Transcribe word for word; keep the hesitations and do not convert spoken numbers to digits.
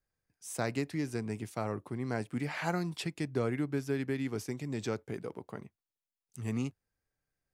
سگه توی زندگی فرار کنی مجبوری هر آنچه که داری رو بذاری بری واسه اینکه نجات پیدا بکنی. یعنی